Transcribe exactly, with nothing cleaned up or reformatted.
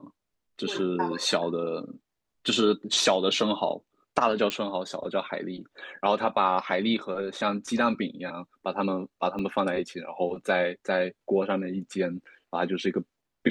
就是小的，就是小的生蚝，大的叫生蚝，小的叫海蛎。然后他把海蛎和像鸡蛋饼一样，把它们把它们放在一起，然后在在锅上面一煎，啊，就是一个